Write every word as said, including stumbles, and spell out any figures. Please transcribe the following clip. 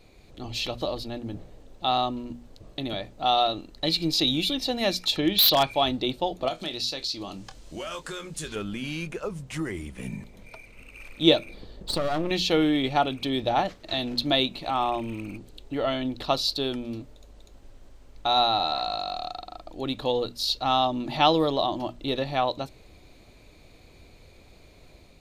Oh shit, I thought I was an Enderman. Um, anyway, uh, as you can see, usually this only has two sci-fi in default, but I've made a sexy one. Welcome to the League of Draven. Yep, so I'm going to show you how to do that and make um, your own custom, uh, what do you call it? Um, Howler alarm, yeah, the Howl, that's